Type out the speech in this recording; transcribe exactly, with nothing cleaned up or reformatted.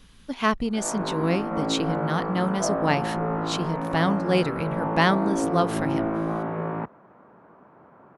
The happiness and joy that she had not known as a wife, she had found later in her boundless love for him.